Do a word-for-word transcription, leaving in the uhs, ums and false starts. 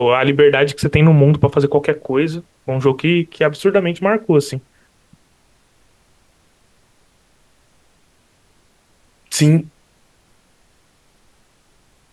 a liberdade que você tem no mundo pra fazer qualquer coisa. Foi um jogo que, que absurdamente marcou, assim. Sim.